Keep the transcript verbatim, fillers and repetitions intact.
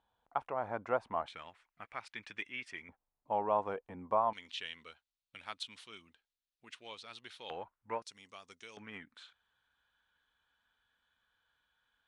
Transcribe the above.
After I had dressed myself, I passed into the eating, or rather embalming chamber, and had some food, which was, as before, brought to me by the girl Mewks.